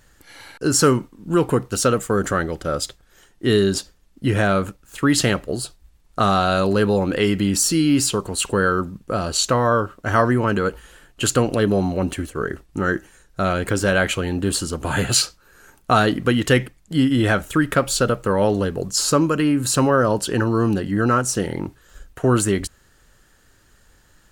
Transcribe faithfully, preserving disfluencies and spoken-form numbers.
So real quick, the setup for a triangle test is you have three samples, uh, label them A, B, C, circle, square, uh, star, however you want to do it. Just don't label them one, two, three, right? Uh, because that actually induces a bias. Uh, but you take, you, you have three cups set up. They're all labeled. Somebody somewhere else in a room that you're not seeing pours the